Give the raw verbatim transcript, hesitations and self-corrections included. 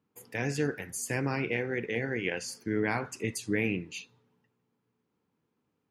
With desert and semi-arid areas throughout its range.